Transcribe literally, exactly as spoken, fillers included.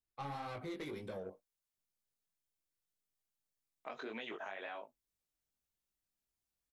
อ่าพี่ไปอยู่อินโดก็คือไม่อยู่ไทยแล้ว